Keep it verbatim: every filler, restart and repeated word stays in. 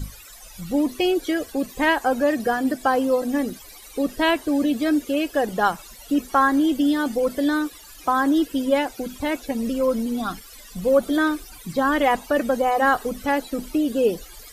बूटें च उत्थै अगर गंद पाई ओड़ङन उत्थै टूरिज्म केह् करदा कि पानी दियां बोतलां पानी पियै उत्थै छंडी ओड़नियां बोतलां जां रैपर बगैरा उत्थै सुट्टी गे